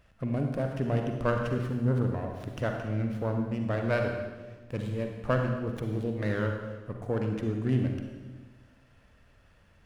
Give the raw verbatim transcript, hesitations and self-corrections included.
A month after my departure from Rivermouth, the captain informed me by letter that he had parted with the little mare according to agreement.